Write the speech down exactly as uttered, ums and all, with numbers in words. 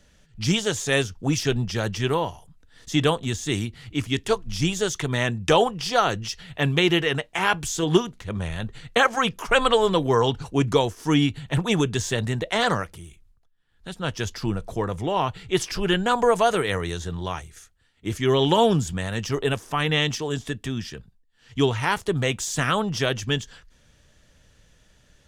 Jesus says we shouldn't judge at all. See, don't you see, if you took Jesus' command, don't judge, and made it an absolute command, every criminal in the world would go free and we would descend into anarchy. That's not just true in a court of law, it's true in a number of other areas in life. If you're a loans manager in a financial institution, you'll have to make sound judgments